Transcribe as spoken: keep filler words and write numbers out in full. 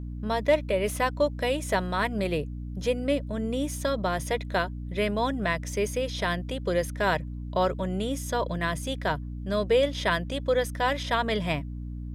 Mother Teresa को कई सम्मान मिले, जिनमें उन्नीस सौ बासठ का रेमोन मैग्सेसे शांति पुरस्कार और उन्नीस सौ उनासी का नोबेल शांति पुरस्कार शामिल हैं।